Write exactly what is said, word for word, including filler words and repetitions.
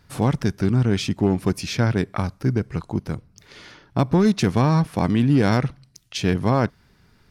foarte tânără și cu o înfățișare atât de plăcută. Apoi ceva familiar, ceva